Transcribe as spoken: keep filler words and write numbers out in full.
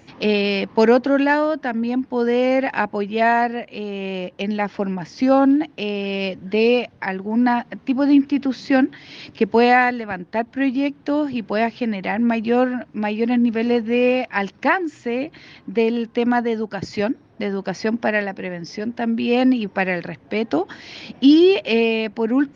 Eh, por otro lado, también poder apoyar eh, en la formación eh, de algún tipo de institución que pueda levantar proyectos y pueda generar mayor, mayores niveles de alcance del tema de educación, de educación para la prevención también y para el respeto. Y eh, por último,